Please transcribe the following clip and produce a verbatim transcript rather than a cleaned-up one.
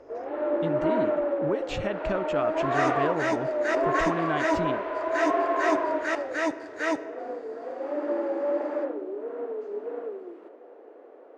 Indeed. Which head coach options are available for twenty nineteen?